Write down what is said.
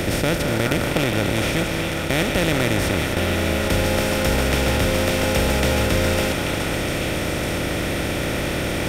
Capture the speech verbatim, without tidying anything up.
Research, medical legal issues, and telemedicine.